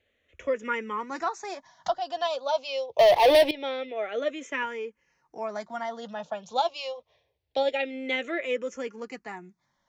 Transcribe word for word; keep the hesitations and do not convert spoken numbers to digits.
towards my mom. Like, I'll say, okay, good night, love you, or I love you, Mom, or I love you, Sally, or, like, when I leave my friends, love you, but, like, I'm never able to, like, look at them